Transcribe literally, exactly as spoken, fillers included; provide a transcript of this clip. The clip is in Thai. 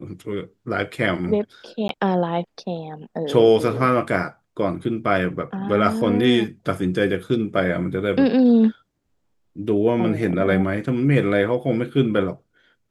ตัวไลฟ์แคมเว็บแคมอ่าไลฟ์แคมเออโชว์สภาพอากาศก่อนขึ้นไปแบบอ่เวลาคนที่าตัดสินใจจะขึ้นไปอ่ะมันจะได้แบบอืมอืมดูว่าโอ้มันเห็นอะไรไหมถ้ามันไม่เห็นอะไรเขาคงไม่ขึ้นไปหรอก